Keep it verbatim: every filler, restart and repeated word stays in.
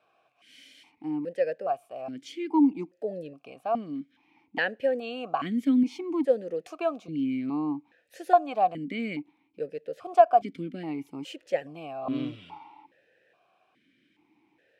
어, 문자가 또 왔어요. 칠공육공님께서 음, 남편이 만성 신부전으로 투병 중이에요. 수선일하는데 여기 또 손자까지 돌봐야 해서 쉽지 않네요. 음.